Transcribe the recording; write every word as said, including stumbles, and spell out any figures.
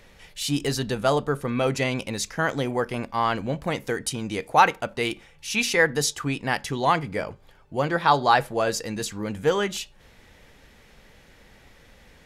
She is a developer from Mojang and is currently working on one point thirteen, the Aquatic update. She shared this tweet not too long ago. Wonder how life was in this ruined village?